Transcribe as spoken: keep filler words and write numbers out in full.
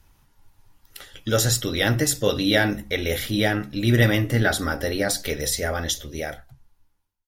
Los estudiantes podían elegían libremente las materias que deseaban estudiar.